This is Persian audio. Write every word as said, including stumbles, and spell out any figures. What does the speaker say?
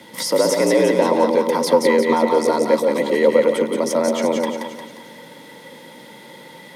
سالت که نمیره در مورد تصاویر مرد و زن بخونه که یا بره تو مثلا چون